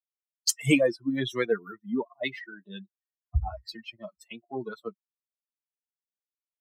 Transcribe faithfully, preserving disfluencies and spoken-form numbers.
hey guys, hope you guys enjoyed that review. I sure did. Uh, searching out Tank World, that's what